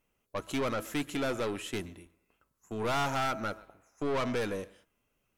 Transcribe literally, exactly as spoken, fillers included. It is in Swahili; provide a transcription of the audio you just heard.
wakiwa na fikira za ushindi, furaha na kufua mbele